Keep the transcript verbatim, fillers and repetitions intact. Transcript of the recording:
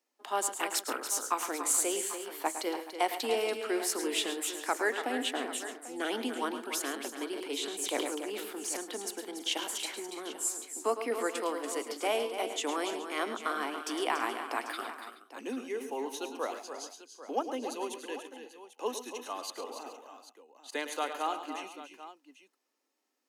Pause experts offering safe, effective, F D A-approved solutions covered by insurance. ninety-one percent of MIDI patients get relief from symptoms within just two months. Book your virtual visit today at join midi dot com. A new year full of surprises. But one thing is always predictable. Postage costs go up. Stamps dot com gives you...